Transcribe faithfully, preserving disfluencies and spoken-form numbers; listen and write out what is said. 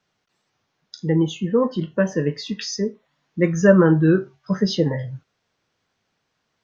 L'année suivante, il passe avec succès l'examen de professionnel.